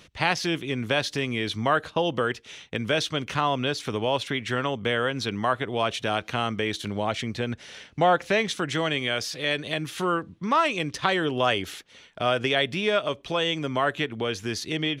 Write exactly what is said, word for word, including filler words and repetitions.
Passive Investing is Mark Hulbert, investment columnist for the Wall Street Journal, Barron's, and Market Watch dot com based in Washington. Mark, thanks for joining us. And and for my entire life, uh, the idea of playing the market was this image